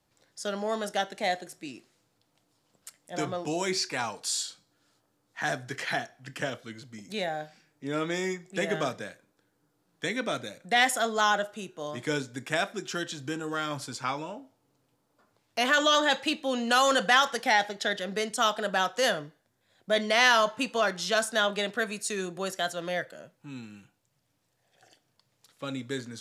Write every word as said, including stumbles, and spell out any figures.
So the Mormons got the Catholics beat. And the a, Boy Scouts have the cat the Catholics beat. Yeah. You know what I mean? Think yeah. about that. Think about that. That's a lot of people. Because the Catholic Church has been around since how long? And how long have people known about the Catholic Church and been talking about them? But now people are just now getting privy to Boy Scouts of America. Hmm. Funny business